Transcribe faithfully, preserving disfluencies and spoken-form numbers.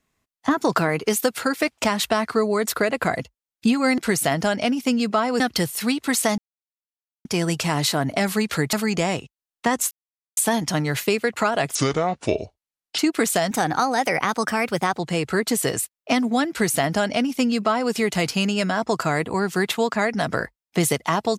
Apple Card is the perfect cashback rewards credit card. You earn percent on anything you buy with up to three percent daily cash on every purchase every day. That's three percent on your favorite products at Apple. two percent on all other Apple Card with Apple Pay purchases. And one percent on anything you buy with your titanium Apple Card or virtual card number. Visit apple